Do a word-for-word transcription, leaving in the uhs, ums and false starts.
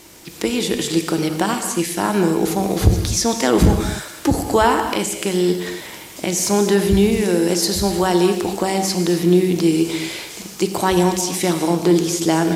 Je ne les connais pas, ces femmes, au fond, au fond qui sont-elles au fond? Pourquoi est-ce qu'elles elles sont devenues, euh, elles se sont voilées? Pourquoi elles sont devenues des, des croyantes si ferventes de l'islam?